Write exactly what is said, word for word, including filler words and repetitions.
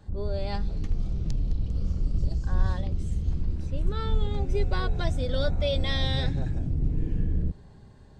Kuya. Si Alex. Si Mama, si Papa, si Lotte na.